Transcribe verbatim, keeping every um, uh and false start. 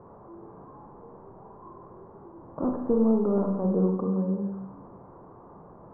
Как ты могла, подруга моя?